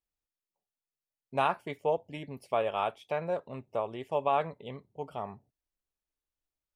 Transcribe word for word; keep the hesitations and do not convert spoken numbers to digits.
Nach wie vor blieben zwei Radstände und der Lieferwagen im Programm.